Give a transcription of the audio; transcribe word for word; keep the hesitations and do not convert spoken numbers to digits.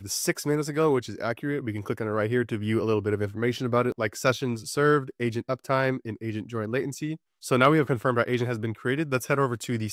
six minutes ago, which is accurate. We can click on it right here to view a little bit of information about it, like sessions served, agent uptime, and agent join latency. So now we have confirmed our agent has been created. Let's head over to the